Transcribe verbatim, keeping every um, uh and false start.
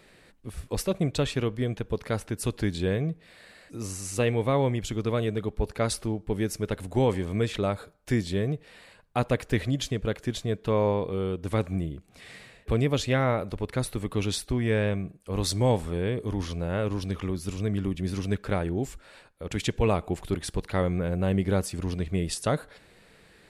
W ostatnim czasie robiłem te podcasty co tydzień. Zajmowało mi przygotowanie jednego podcastu, powiedzmy tak w głowie, w myślach tydzień, a tak technicznie, praktycznie to dwa dni. Ponieważ ja do podcastu wykorzystuję rozmowy różne, różnych, z różnymi ludźmi z różnych krajów, oczywiście Polaków, których spotkałem na emigracji w różnych miejscach,